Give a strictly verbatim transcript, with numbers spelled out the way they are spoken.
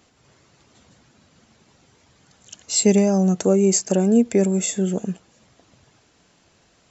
сериал на твоей стороне первый сезон